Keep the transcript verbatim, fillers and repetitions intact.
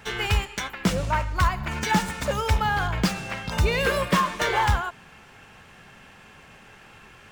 Feel like life is just too much. You got the love.